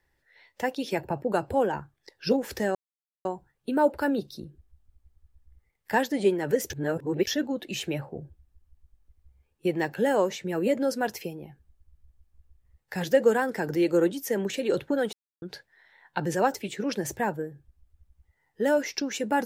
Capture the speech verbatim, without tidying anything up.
takich jak papuga Pola, żółw Teo i małpka Miki. Każdy dzień na wyspie byłby przygód i śmiechu. Jednak Leoś miał jedno zmartwienie. Każdego ranka, gdy jego rodzice musieli odpłynąć stąd, aby załatwić różne sprawy, Leoś czuł się bardzo